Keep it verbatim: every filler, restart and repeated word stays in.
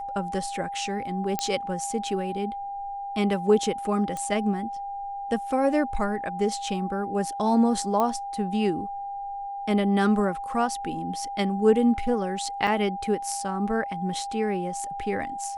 of the structure in which it was situated, and of which it formed a segment, the farther part of this chamber was almost lost to view, and a number of crossbeams and wooden pillars added to its somber and mysterious appearance.